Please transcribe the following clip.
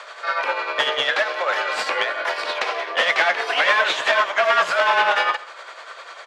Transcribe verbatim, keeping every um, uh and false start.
И не такое смерть, и как прежде в глаза.